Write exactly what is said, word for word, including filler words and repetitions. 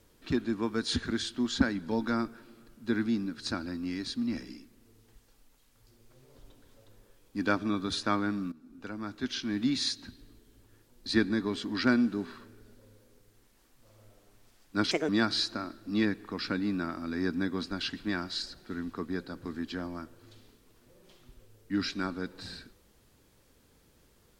kiedy wobec Chrystusa i Boga drwin wcale nie jest mniej. Niedawno dostałem dramatyczny list z jednego z urzędów naszego miasta, nie Koszalina, ale jednego z naszych miast, w którym kobieta powiedziała: już nawet